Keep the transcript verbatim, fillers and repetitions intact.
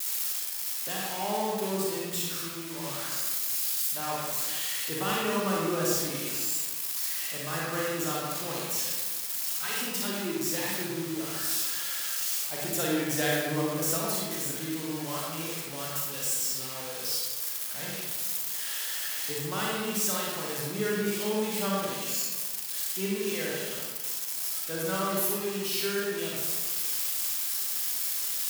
That all goes into who you are. Now, if I know my U S Bs and my brain is on point, I can tell you exactly who you are. I can tell you exactly who I'm going to sell to because the people who want me want this. This is how it is. Right? If my unique selling point is we are the only companies in the area that is not only fully insured, we have